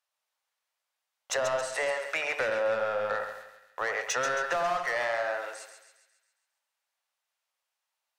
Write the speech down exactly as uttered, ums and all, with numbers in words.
Justin Bieber, Richard Dawkins.